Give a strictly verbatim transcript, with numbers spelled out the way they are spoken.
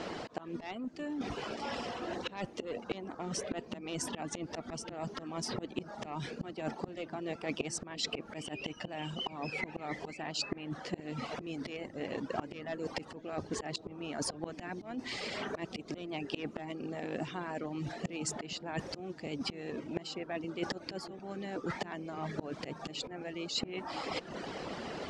bent. Hát én azt vettem észre, az én tapasztalatom az, hogy itt a magyar kolléganők egész másképp vezetik le a foglalkozást, mint, mint a délelőtti foglalkozást, mint mi az óvodában, mert itt lényegében három részt is láttunk, egy mesével indított az óvónő, utána volt egy testnevelési